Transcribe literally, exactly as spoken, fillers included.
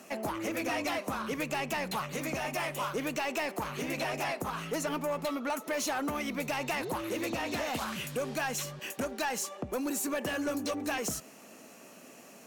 Hippie guy guy qua, hippie guy guy qua, hippie guy guy qua, hippie guy guy qua, hippie guy guy qua. Yes, I'm gonna put my blood pressure. No, hippie guy guy qua, hippie guy guy qua. Dope guys, dope guys. When we see what that long dope guys.